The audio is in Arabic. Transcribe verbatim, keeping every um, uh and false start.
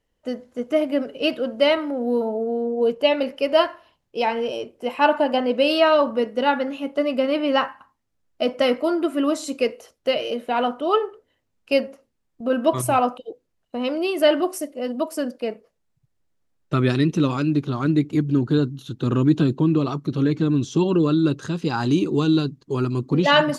ت- تهجم ايد قدام و- وتعمل كده، يعني حركة جانبية وبالدراع بالناحية التانية جانبي، لا. التايكوندو في الوش كده، ت- في على طول كده، بالبوكس اه. على طول. فاهمني؟ زي البوكس، البوكس كده. طب يعني انت لو عندك لو عندك ابن وكده تدربيه تايكوندو العاب قتاليه كده من صغره، ولا تخافي عليه، ولا ولا ما تكونيش لا، عارفه؟ مش